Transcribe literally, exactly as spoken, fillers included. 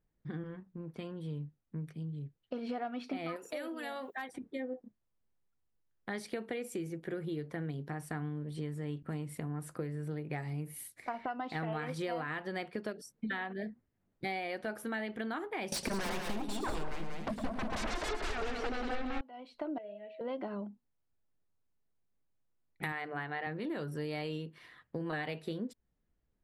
Uhum, entendi, entendi. Ele geralmente tem É, eu, parceria. eu acho que eu, acho que eu preciso ir pro Rio também, passar uns dias aí, conhecer umas coisas legais. Passar mais É um ar férias, é. gelado, né? Porque eu tô acostumada. É, eu tô acostumada a ir pro Nordeste, que é mais quente. Eu gosto do Nordeste também, eu acho legal. Ah, lá é maravilhoso. E aí, o mar é quente.